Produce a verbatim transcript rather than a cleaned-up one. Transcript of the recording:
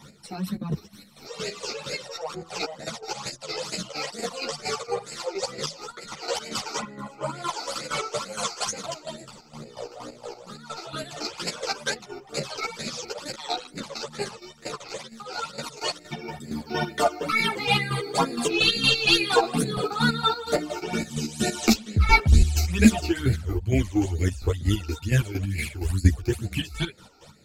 자세가 Mesdames et messieurs, bonjour et soyez les bienvenus. Vous écoutez Focus